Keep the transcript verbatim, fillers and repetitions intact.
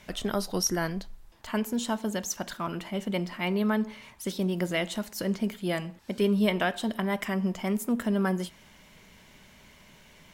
Deutschen aus Russland. Tanzen schaffe Selbstvertrauen und helfe den Teilnehmern, sich in die Gesellschaft zu integrieren. Mit den hier in Deutschland anerkannten Tänzen könne man sich